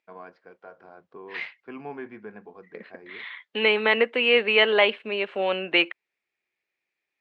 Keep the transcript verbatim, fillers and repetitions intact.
आवाज़ करता था, तो फ़िल्मों में भी मैंने बहुत देखा है ये। नहीं, मैंने तो ये रियल लाइफ़ में ये फ़ोन देख